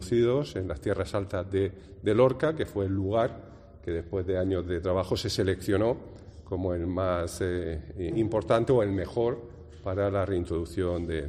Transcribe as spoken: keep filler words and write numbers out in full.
en las tierras altas de, de Lorca, que fue el lugar que después de años de trabajo se seleccionó como el más eh, importante o el mejor para la reintroducción de,